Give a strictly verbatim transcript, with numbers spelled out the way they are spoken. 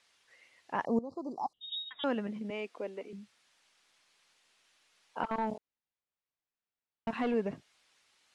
ع- وناخد الأكل ولا من هناك ولا ايه؟ اه. حلو ده.